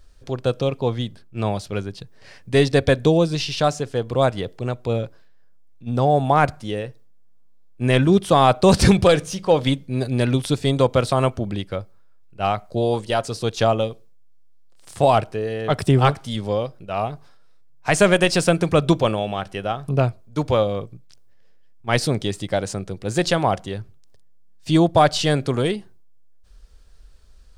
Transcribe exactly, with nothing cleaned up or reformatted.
purtător covid nouăsprezece. Deci de pe douăzeci și șase februarie până pe nouă martie, Neluțu a tot împărțit COVID, Neluțu fiind o persoană publică, da, cu o viață socială foarte activă, activă, da. Hai să vedem ce se întâmplă după nouă martie, da? Da. După, mai sunt chestii care se întâmplă. zece martie, fiul pacientului